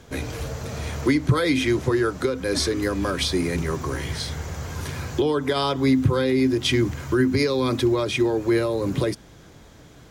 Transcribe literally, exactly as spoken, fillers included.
We praise you for your goodness and your mercy and your grace. Lord God, we pray that you reveal unto us your will and place